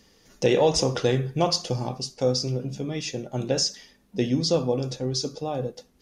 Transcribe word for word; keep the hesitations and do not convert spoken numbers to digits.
They also claim not to harvest personal information unless the user voluntarily supplied it.